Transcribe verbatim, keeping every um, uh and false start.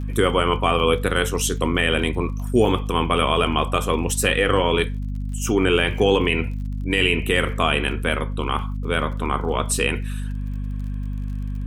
työvoimapalveluiden resurssit on meillä niin kuin huomattavan paljon alemmalla tasolla. Musta se ero oli suunnilleen kolmin, nelinkertainen verrattuna, verrattuna Ruotsiin.